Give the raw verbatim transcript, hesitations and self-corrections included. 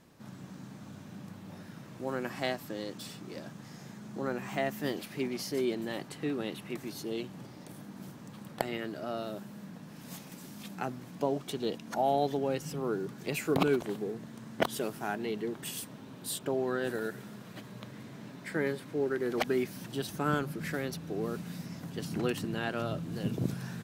one and a half inch, yeah, one and a half inch P V C and that two inch P V C, and uh, I bolted it all the way through. It's removable, so if I need to store it or transport it, it'll be just fine for transport. Just loosen that up and then